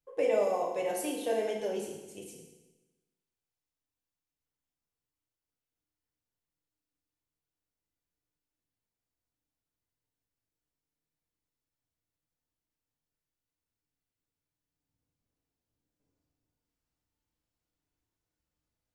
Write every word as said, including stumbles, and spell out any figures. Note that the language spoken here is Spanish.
Pero, pero sí, yo le meto bici, sí, sí.